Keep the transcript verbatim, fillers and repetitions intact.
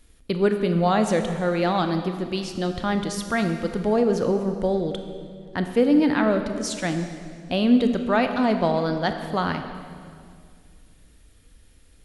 It would have been wiser to hurry on and give the beast no time to spring, but the boy was overbold, and fitting an arrow to the string, aimed at the bright eyeball and let fly.